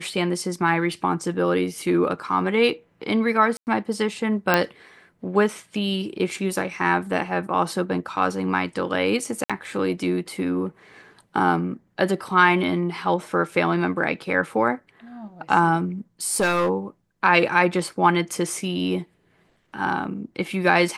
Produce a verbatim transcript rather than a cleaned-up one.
understand this is my responsibility to accommodate in regards to my position, but with the issues I have that have also been causing my delays, it's actually due to um, a decline in health for a family member I care for. Oh, I see. Um, so I I just wanted to see um, if you guys